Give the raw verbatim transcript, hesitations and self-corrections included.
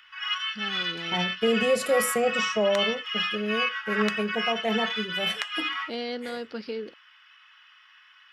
Ai, ai. Tem dias que eu sento e choro, porque eu não tenho tanta alternativa. É, não, é porque